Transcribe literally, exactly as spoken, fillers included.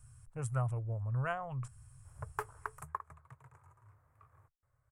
There's not a woman around.